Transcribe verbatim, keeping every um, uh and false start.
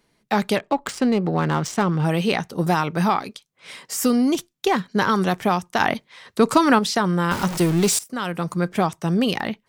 ökar också nivåerna av samhörighet och välbehag. Så nicka när andra pratar. Då kommer de känna att du lyssnar och de kommer prata mer.